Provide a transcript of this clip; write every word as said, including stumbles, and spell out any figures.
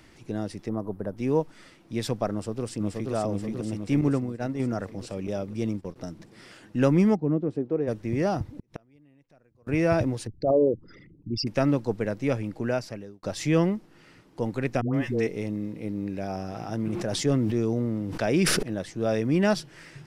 que nada, el sistema cooperativo, y eso para nosotros significa un, un estímulo muy grande y una responsabilidad bien importante. Lo mismo con otros sectores de actividad. También en esta recorrida hemos estado visitando cooperativas vinculadas a la educación, concretamente en, en la administración de un C A I F en la ciudad de Minas,